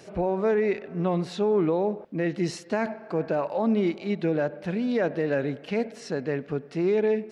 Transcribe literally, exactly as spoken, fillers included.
poveri non solo nel distacco da ogni idolatria della ricchezza e del potere,